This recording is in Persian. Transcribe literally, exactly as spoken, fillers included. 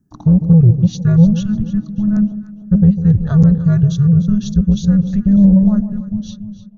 کنکور بیشتر مشارکت کنن و بهترین عملکردشون رو داشته باشن اگر ما مؤدب باشیم.